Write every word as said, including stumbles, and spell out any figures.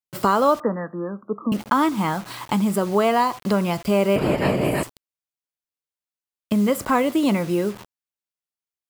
follow-up interview between Ángel and his abuela, Doña Tere Heredes. In this part of the interview,